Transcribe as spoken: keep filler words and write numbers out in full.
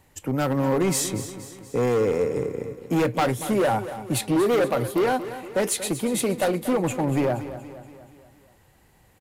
του να γνωρίσει ε, η επαρχία, η σκληρή επαρχία, έτσι ξεκίνησε η Ιταλική Ομοσπονδία